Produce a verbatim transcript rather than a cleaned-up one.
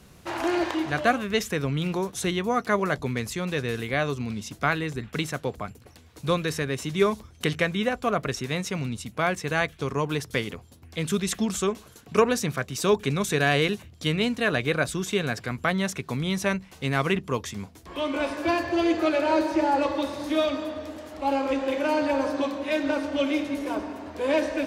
La tarde de este domingo se llevó a cabo la convención de delegados municipales del P R I Zapopan, donde se decidió que el candidato a la presidencia municipal será Héctor Robles Peiro. En su discurso, Robles enfatizó que no será él quien entre a la guerra sucia en las campañas que comienzan en abril próximo. Con respeto y tolerancia a la oposición para reintegrarle a las contiendas políticas de este